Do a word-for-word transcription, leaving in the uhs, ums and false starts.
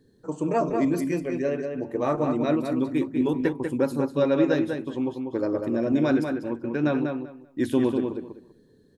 acostumbrado, y no es que es verdad, eres como que vago, animal, sino que no te acostumbras a toda la vida, y nosotros somos, pues, a la final animales, tenemos que entrenarnos, y somos de